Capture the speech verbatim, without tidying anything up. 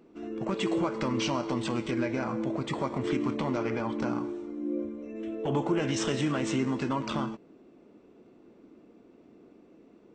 Pourquoi tu crois que tant de gens attendent sur le quai de la gare? Pourquoi tu crois qu'on flippe autant d'arriver en retard? Pour beaucoup, la vie se résume à essayer de monter dans le train.